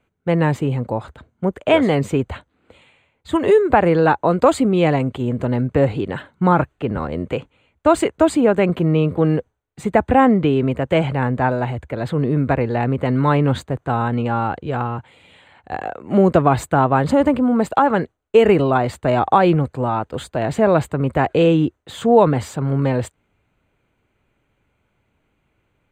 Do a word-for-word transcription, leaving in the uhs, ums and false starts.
Mennään siihen kohta. Mutta ennen sitä. Sun ympärillä on tosi mielenkiintoinen pöhinä, markkinointi. Tosi, tosi jotenkin niin kuin sitä brändiä, mitä tehdään tällä hetkellä sun ympärillä ja miten mainostetaan ja, ja äh, muuta vastaavaa. Se on jotenkin mun mielestä aivan erilaista ja ainutlaatuista ja sellaista, mitä ei Suomessa mun mielestä